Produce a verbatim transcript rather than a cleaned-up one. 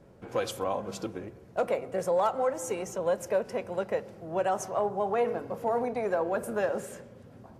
Place for all of us to be. Okay, there's a lot more to see, so let's go take a look at what else. Oh, well, wait a minute. Before we do, though, what's this?